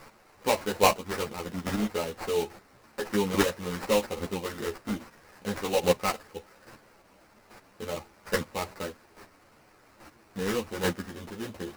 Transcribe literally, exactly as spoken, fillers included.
plus this laptop here doesn't have a D V D drive, so it's the only way I can install something is over U S B, and it's a lot more practical than a print flash drive. There you go, so now put it into Vintage.